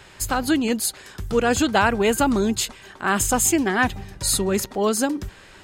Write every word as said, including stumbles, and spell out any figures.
Estados Unidos por ajudar o ex-amante a assassinar sua esposa